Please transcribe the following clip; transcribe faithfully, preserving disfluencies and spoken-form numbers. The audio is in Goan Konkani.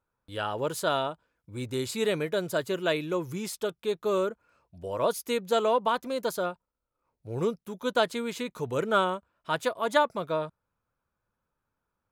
ह्या वर्सा विदेशी रेमिटन्सांचेर लायिल्लो वीस टक्के कर बरोच तेंप जालो बातमेंत आसा, म्हुणून तुका ताचेविशीं खबर ना हाचें अजाप म्हाका.